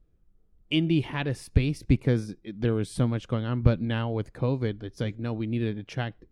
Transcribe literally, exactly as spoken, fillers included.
indie had a space because there was so much going on, but now with COVID, it's like, no, we needed to attract